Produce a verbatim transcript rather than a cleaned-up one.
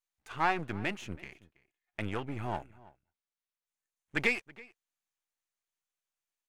Time Dimension Gate, and you'll be home. The gate...